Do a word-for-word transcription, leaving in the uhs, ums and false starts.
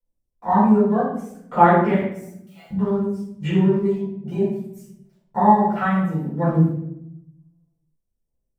audiobooks, card decks, candles, jewelry, gifts, all kinds of wonderful